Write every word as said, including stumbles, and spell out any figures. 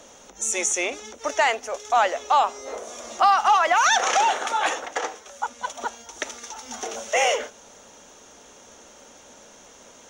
Sim, sim. Portanto, olha, ó. Oh, oh, olha.